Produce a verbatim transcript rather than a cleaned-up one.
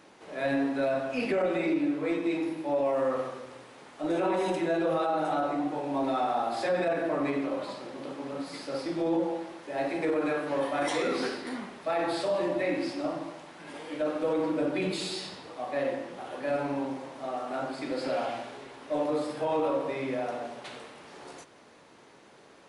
and uh, eagerly waiting for ano naman yung dinaluhan ng ating pong mga seminary coordinators. Nagpunta po sa Cebu. I think they were there for five days. Five solid days, no? Without going to the beach. Okay. Hanggang uh, nandun sila sa August Hall of the uh,